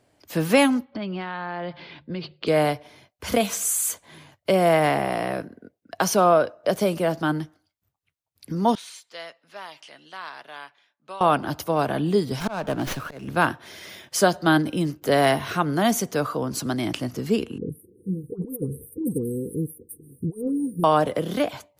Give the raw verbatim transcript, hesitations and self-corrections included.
förväntningar, mycket press. Eh, alltså jag tänker att man måste verkligen lära barn att vara lyhörda med sig själva. Så att man inte hamnar i en situation som man egentligen inte vill. Jag har rätt.